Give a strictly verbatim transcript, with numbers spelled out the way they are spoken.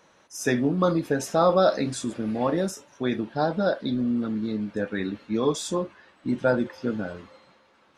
Según manifestaba en sus memorias, fue educada en un ambiente religioso y tradicional.